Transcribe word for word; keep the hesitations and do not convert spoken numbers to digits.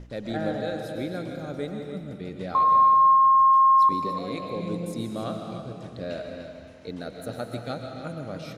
තැබීමට ශ්‍රී ලංකාවෙන් ක්‍රමවේදයක්. ස්වීඩනයේ කොවිඩ් සීමා ඉවතට එන්නත් සහතිකත් අනවශ්‍ය.